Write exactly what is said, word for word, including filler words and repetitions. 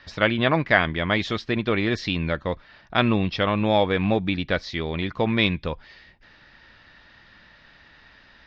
La nostra linea non cambia, ma i sostenitori del sindaco annunciano nuove mobilitazioni. Il commento